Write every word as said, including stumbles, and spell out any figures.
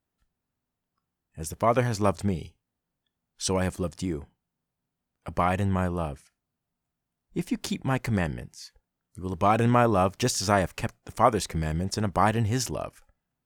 As the Father has loved me, so I have loved you. Abide in my love. If you keep my commandments, you will abide in my love, just as I have kept the Father's commandments and abide in his love.